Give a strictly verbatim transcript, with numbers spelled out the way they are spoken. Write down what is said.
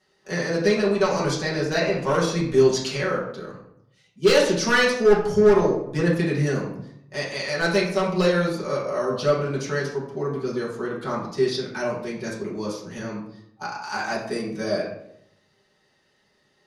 And the thing that we don't understand is that adversity builds character. Yes, the transfer portal benefited him. And I think some players are jumping in the transfer portal because they're afraid of competition. I don't think that's what it was for him. I think that